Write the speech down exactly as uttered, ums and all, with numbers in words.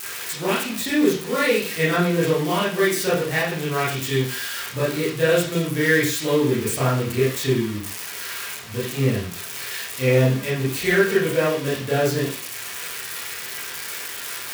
Rocky two is great, and I mean, there's a lot of great stuff that happens in Rocky two, but it does move very slowly to finally get to the end. And and the character development doesn't